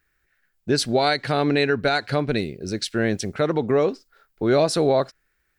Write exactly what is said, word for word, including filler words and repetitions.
This Y Combinator backed company has experienced incredible growth, but we also walk